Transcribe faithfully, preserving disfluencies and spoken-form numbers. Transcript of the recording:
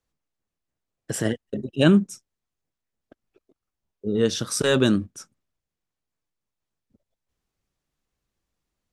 اسهل لك انت. هي الشخصية بنت.